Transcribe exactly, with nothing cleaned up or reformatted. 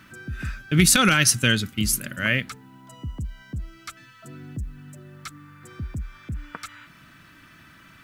It'd be so nice if there's a piece there, right?